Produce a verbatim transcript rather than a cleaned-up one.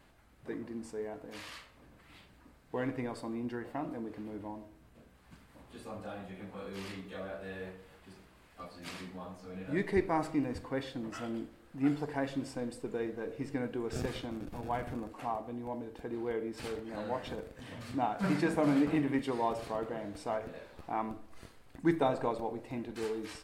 that you didn't see out there? Or anything else on the injury front, then we can move on. Just on danger completely, will he go out there, just obviously the big one, so anyhow. You keep asking these questions, and the implication seems to be that he's going to do a session away from the club, and you want me to tell you where it is so you can go watch it. No, he's just on an individualised program. So um, with those guys, what we tend to do is